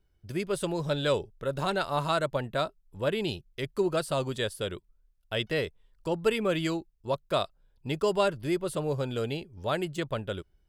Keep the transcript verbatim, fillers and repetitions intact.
ద్వీపసమూహంలో ప్రధాన ఆహార పంట వరిని ఎక్కువగా సాగు చేస్తారు, అయితే కొబ్బరి మరియు వక్క నికోబార్ ద్వీపసమూహంలోని వాణిజ్య పంటలు.